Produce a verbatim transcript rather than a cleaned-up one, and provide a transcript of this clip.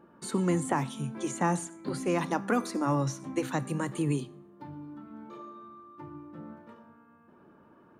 un mensaje. Quizás tú seas la próxima voz de Fátima T V.